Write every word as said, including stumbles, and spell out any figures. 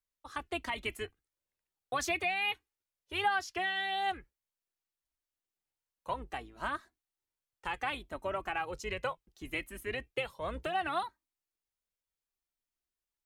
貼って解決。教えてひろしくん。今回は高いところから落ちると気絶するって本当なの？